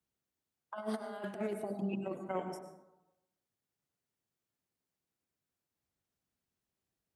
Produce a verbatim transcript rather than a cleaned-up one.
Ajá, también está Game of Thrones.